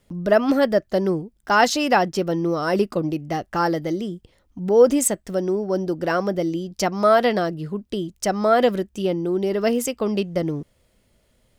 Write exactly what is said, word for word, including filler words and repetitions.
ಬ್ರಹ್ಮದತ್ತನು ಕಾಶೀರಾಜ್ಯವನ್ನು ಆಳಿಕೊಂಡಿದ್ದ ಕಾಲದಲ್ಲಿ ಬೋಧಿಸತ್ವನು ಒಂದು ಗ್ರಾಮದಲ್ಲಿ ಚಮ್ಮಾರನಾಗಿ ಹುಟ್ಟಿ ಚಮ್ಮಾರ ವೃತ್ತಿಯನ್ನು ನಿರ್ವಹಿಸಿಕೊಂಡಿದ್ದನು.